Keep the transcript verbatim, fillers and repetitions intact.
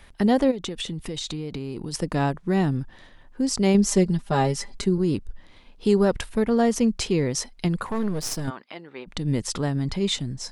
Another Egyptian fish deity was the god Rem, whose name signifies to weep. He wept fertilizing tears, and corn was sown and reaped amidst lamentations.